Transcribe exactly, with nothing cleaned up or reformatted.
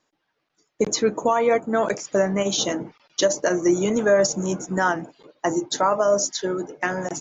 It required no explanation, just as the universe needs none as it travels through the endless